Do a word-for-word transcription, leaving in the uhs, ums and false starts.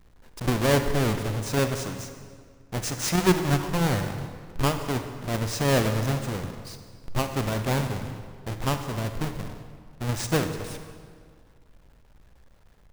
to be well paid for his services, and succeeded in acquiring, partly by the sale of his influence, partly by gambling, and partly by printing, an estate of